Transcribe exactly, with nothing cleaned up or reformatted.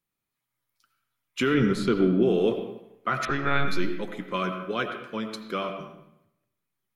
During the Civil War, Battering Ramsay occupied White Point Garden.